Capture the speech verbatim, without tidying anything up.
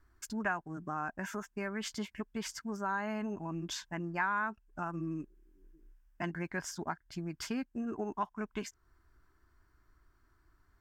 du darüber? Ist es dir wichtig, glücklich zu sein? Und wenn ja, ähm, entwickelst du Aktivitäten, um auch glücklich zu sein?